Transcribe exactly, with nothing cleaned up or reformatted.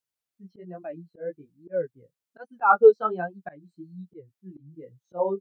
四千两百一十二点一二点，纳斯达克上扬一百一十一点四零点，收